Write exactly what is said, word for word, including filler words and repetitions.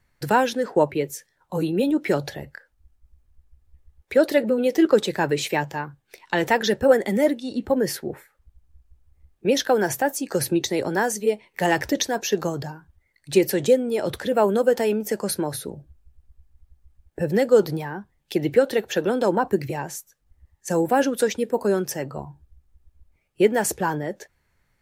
odważny chłopiec o imieniu Piotrek. Piotrek był nie tylko ciekawy świata, ale także pełen energii i pomysłów. Mieszkał na stacji kosmicznej o nazwie Galaktyczna Przygoda, gdzie codziennie odkrywał nowe tajemnice kosmosu. Pewnego dnia, kiedy Piotrek przeglądał mapy gwiazd, zauważył coś niepokojącego. Jedna z planet